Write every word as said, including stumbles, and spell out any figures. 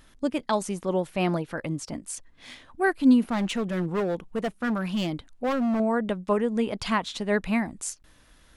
Look at Elsie's little family, for instance. Where can you find children ruled with a firmer hand or more devotedly attached to their parents?